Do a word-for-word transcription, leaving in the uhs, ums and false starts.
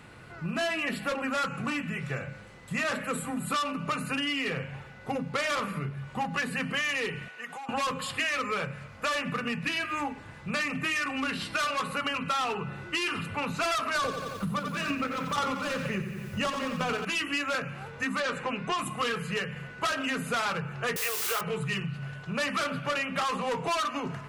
nem a estabilidade política que esta solução de parceria com o P E V, com o P C P e com o Bloco de Esquerda tem permitido, nem ter uma gestão orçamental irresponsável que, fazendo agafar o déficit e aumentar a dívida, tivesse como consequência para ameaçar aquilo que já conseguimos. Nem vamos pôr em causa o acordo